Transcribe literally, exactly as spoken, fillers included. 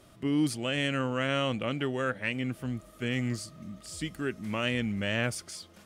Booze laying around, underwear hanging from things, secret Mayan masks,